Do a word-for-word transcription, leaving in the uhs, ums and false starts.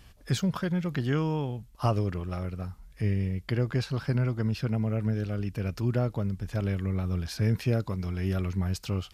Es un género que yo adoro, la verdad. Eh, creo que es el género que me hizo enamorarme de la literatura cuando empecé a leerlo en la adolescencia, cuando leía a los maestros